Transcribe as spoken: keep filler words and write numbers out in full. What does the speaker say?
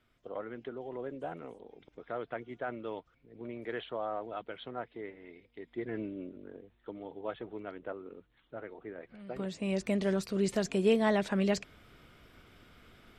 probablemente luego lo vendan, o, pues claro, están quitando un ingreso a, a personas que, que tienen eh, como base fundamental la recogida de castañas. Pues sí, es que entre los turistas que llegan, las familias